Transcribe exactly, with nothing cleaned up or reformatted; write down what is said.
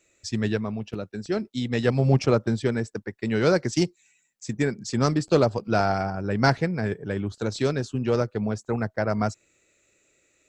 sí me llama mucho la atención. Y me llamó mucho la atención este pequeño Yoda, que sí, si, tienen, si no han visto la, la, la imagen, la ilustración, es un Yoda que muestra una cara más